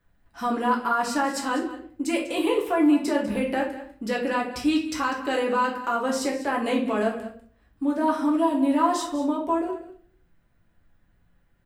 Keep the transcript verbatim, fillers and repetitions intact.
हमरा आशा छल जे एहन फर्नीचर भेटत जकरा ठीक ठाक करयबाक आवश्यकता नहि पड़त, मुदा हमरा निराश होमय पड़ल।